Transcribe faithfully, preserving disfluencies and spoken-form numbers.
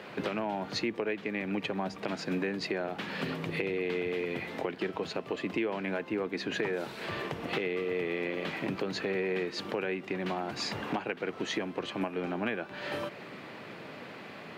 No, sí, por ahí tiene mucha más trascendencia eh, cualquier cosa positiva o negativa que suceda. Eh, entonces, por ahí tiene más, más repercusión, por llamarlo de una manera.